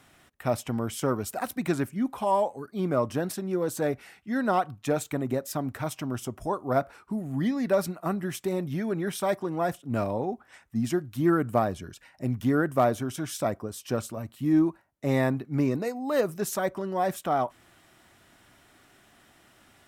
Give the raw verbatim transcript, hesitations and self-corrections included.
customer service. That's because if you call or email Jensen U S A, you're not just going to get some customer support rep who really doesn't understand you and your cycling life. No, these are gear advisors, and gear advisors are cyclists just like you and me, and they live the cycling lifestyle.